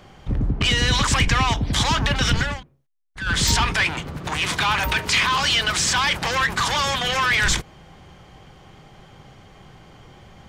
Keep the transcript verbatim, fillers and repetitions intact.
It looks like they're all plugged into the neural or something. We've got a battalion of cyborg clone warriors